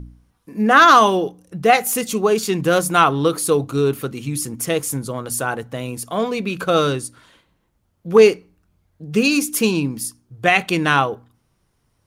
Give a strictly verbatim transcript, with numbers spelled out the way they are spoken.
Now, that situation does not look so good for the Houston Texans on the side of things, only because with these teams backing out